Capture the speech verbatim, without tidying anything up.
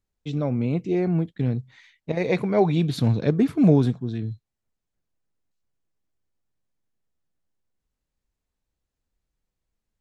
originalmente é muito grande. É, é como é o Gibson, é bem famoso, inclusive.